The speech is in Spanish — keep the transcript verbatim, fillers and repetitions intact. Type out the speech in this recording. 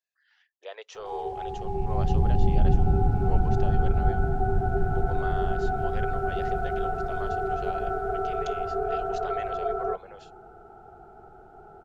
Le han hecho, han hecho nuevas obras y ahora es un nuevo estadio Bernabéu, un poco más moderno. Hay gente a que le gusta más, otros a, a quienes les gusta menos. A mí por lo menos